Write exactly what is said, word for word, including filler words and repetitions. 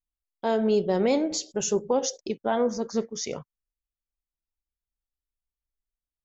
Amidaments, pressupost i plànols d'execució.